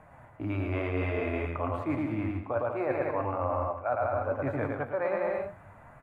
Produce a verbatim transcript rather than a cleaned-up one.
i consigli di quartiere con, tra tantissime preferenze,